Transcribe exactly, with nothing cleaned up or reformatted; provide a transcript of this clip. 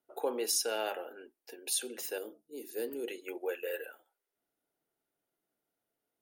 Akumisar n temsulta iban ur y-iwala ara.